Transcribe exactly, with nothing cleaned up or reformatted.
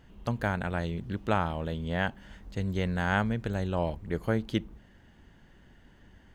ต้องการอะไรหรือเปล่าอะไรเงี้ยใจเย็นนะไม่เป็นไรหรอกเดี๋ยวค่อยคิด